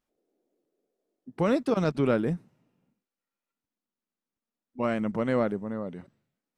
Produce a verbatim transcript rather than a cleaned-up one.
Poné todo natural, ¿eh? Bueno, poné varios, poné varios.